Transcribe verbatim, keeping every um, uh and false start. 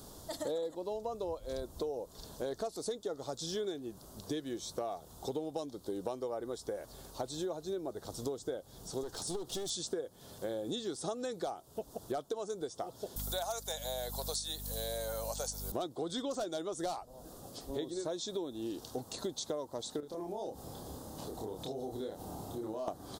えー、子供バンド、えーっとえー、かつてせんきゅうひゃくはちじゅうねんにデビューした子供バンドというバンドがありまして、はちじゅうはちねんまで活動して、そこで活動休止して、えー、にじゅうさんねんかんやってませんでした。で晴れて、えー、今年、えー、私たち、まあ、ごじゅうごさいになりますが、平気で再始動に大きく力を貸してくれたのもこの東北でというのは、